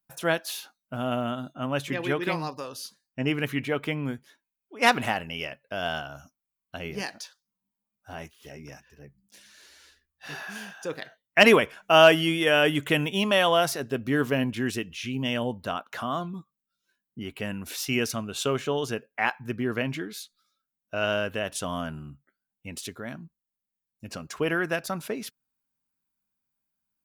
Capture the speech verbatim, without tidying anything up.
threats, uh, unless you're yeah, joking. We, we don't love those. And even if you're joking, we haven't had any yet. Uh, I, yet. I, yeah, yeah. Did I? It's okay. Anyway, uh, you uh, you can email us at the beervengers at gmail dot com. You can see us on the socials at, at the beervengers. Uh, that's on Instagram. It's on Twitter. That's on Facebook.